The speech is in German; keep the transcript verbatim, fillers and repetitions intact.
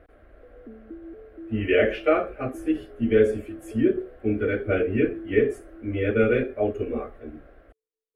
Die Werkstatt hat sich diversifiziert und repariert jetzt mehrere Automarken.